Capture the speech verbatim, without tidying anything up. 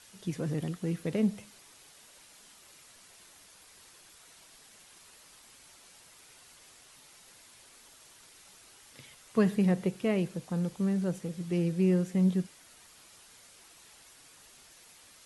quiso hacer algo diferente. Pues fíjate que ahí fue cuando comenzó a hacer de videos en YouTube.